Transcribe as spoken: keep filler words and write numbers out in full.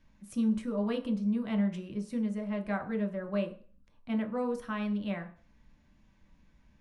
seemed to awaken to new energy as soon as it had got rid of their weight, and it rose high in the air.